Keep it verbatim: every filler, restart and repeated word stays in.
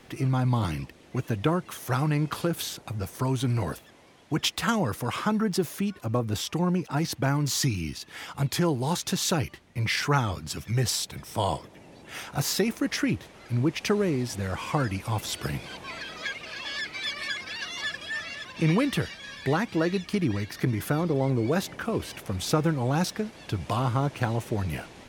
in my mind with the dark, frowning cliffs of the frozen north, which tower for hundreds of feet above the stormy, ice-bound seas until lost to sight in shrouds of mist and fog. A safe retreat in which to raise their hardy offspring. In winter, black-legged kittiwakes can be found along the west coast from southern Alaska to Baja California.